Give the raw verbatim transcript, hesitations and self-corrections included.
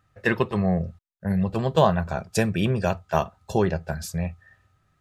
ってることも、もともとはなんか全部意味があった行為だったんですね。